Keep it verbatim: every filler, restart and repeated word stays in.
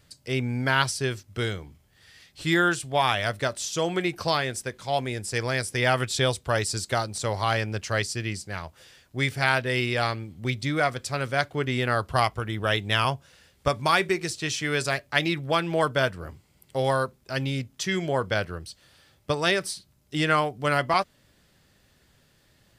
a massive boom. Here's why. I've got so many clients that call me and say, Lance, the average sales price has gotten so high in the Tri-Cities now. We've had a, um, we do have a ton of equity in our property right now, but my biggest issue is I, I need one more bedroom or I need two more bedrooms. But Lance, you know, when I bought